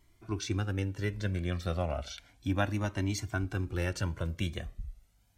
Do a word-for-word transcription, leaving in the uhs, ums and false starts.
Aproximadament tretze milions de dòlars i va arribar a tenir setanta empleats en plantilla.